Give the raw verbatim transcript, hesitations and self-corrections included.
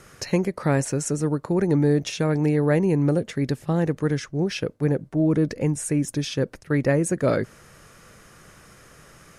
Tanker crisis as a recording emerged showing the Iranian military defied a British warship when it boarded and seized a ship three days ago.